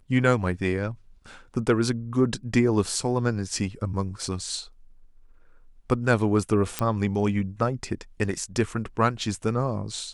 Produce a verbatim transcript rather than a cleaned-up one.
You know, my dear, that there is a good deal of solemnity amongst us. But never was there a family more united in its different branches than ours.